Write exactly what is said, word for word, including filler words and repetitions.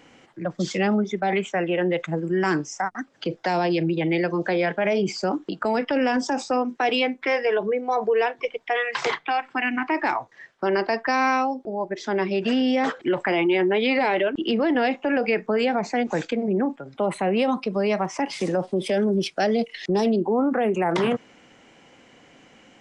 Los funcionarios municipales salieron detrás de un lanza que estaba ahí en Villanelo con calle Valparaíso, y como estos lanzas son parientes de los mismos ambulantes que están en el sector, fueron atacados. Fueron atacados, hubo personas heridas, los carabineros no llegaron, y bueno, esto es lo que podía pasar en cualquier minuto. Todos sabíamos que podía pasar, si los funcionarios municipales no hay ningún reglamento